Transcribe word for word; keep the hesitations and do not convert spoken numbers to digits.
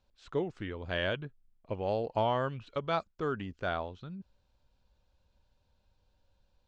Schofield had, of all arms, about thirty thousand.